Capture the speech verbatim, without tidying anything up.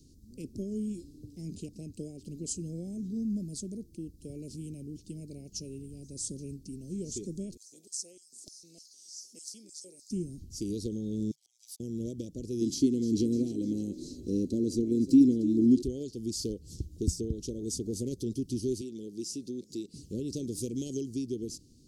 e poi anche a tanto altro in questo nuovo album, ma soprattutto alla fine l'ultima traccia dedicata a Sorrentino. Io ho sì. scoperto che tu sei un fan dei film di Sorrentino. Sì, io sono un fan, vabbè, a parte del cinema in generale, ma eh, Paolo Sorrentino, l'ultima volta ho visto questo, c'era questo cofanetto con tutti i suoi film, li ho visti tutti e ogni tanto fermavo il video per